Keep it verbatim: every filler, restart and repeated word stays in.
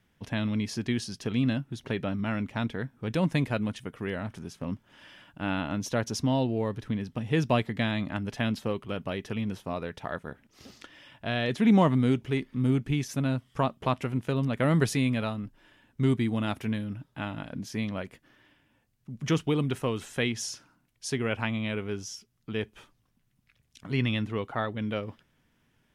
town when he seduces Talina, who's played by Maren Cantor, who I don't think had much of a career after this film, uh, and starts a small war between his his biker gang and the townsfolk led by Talina's father, Tarver. Uh, it's really more of a mood ple- mood piece than a pro- plot-driven film. Like, I remember seeing it on Mubi one afternoon uh, and seeing like just Willem Dafoe's face, cigarette hanging out of his lip, leaning in through a car window.